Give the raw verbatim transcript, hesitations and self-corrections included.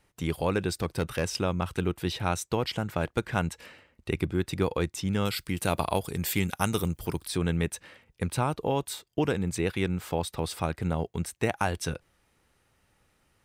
Die Rolle des Doktor Dressler machte Ludwig Haas deutschlandweit bekannt. Der gebürtige Eutiner spielte aber auch in vielen anderen Produktionen mit, im Tatort oder in den Serien Forsthaus Falkenau und Der Alte.